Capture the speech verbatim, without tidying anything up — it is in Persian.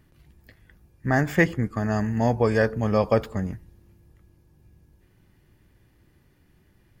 من فکر می کنم ما باید ملاقات کنیم.